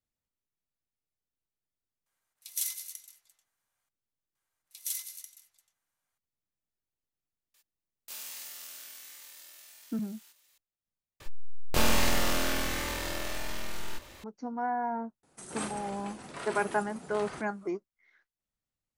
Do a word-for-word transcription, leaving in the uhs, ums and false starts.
Ujú. Mucho más como departamento friendly.